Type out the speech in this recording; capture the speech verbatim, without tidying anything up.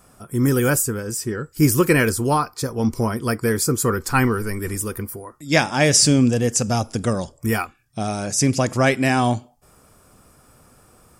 Emilio Estevez here. He's looking at his watch at one point, like there's some sort of timer thing that he's looking for. Yeah, I assume that it's about the girl. Yeah. Uh, it seems like right now